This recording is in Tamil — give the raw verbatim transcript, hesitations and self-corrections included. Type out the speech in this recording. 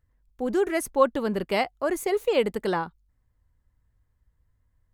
புது டிரஸ் போட்டு வந்திருக்க, ஒரு செல்ஃபி எடுத்துக்கலாம்.